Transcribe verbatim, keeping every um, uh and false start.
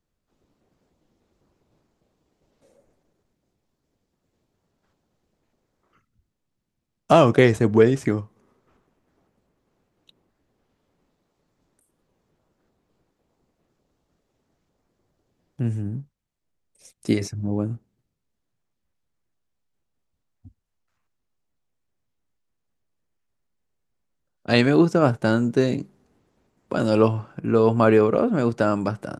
Ah, ok, ese es buenísimo. Ujú. Sí, ese es muy bueno. A mí me gusta bastante, bueno, los, los Mario Bros. Me gustaban bastante.